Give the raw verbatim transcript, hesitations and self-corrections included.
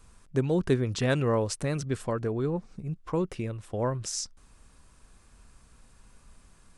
The motive in general stands before the will in protean forms.